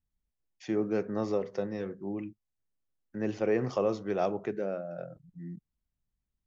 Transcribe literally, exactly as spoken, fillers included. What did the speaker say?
في وجهة نظر تانية بتقول إن الفريقين خلاص بيلعبوا كده